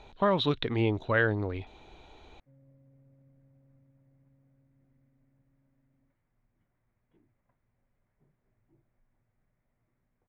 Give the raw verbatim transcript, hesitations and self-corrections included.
Quarles looked at me inquiringly.